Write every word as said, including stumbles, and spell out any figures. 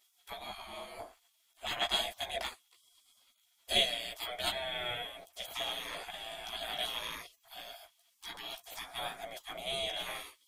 para hablar de esta neta. Y también quizá eh, hablaré eh, quizás de mi familia,